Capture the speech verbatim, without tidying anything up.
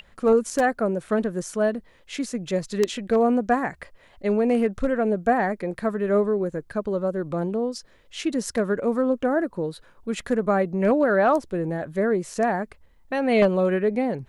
clothes sack on the front of the sled, she suggested it should go on the back, and when they had put it on the back and covered it over with a couple of other bundles, she discovered overlooked articles which could abide nowhere else but in that very sack, and they unloaded again.